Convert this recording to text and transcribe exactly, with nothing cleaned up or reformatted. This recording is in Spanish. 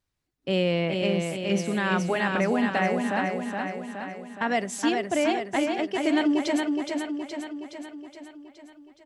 Eh, es, es una es buena una pregunta. Buena pregunta esa, esa, esa, esa. A ver, siempre, a ver, siempre hay, hay que hay, tener hay muchas, muchas, muchas, muchas, muchas, muchas, muchas, muchas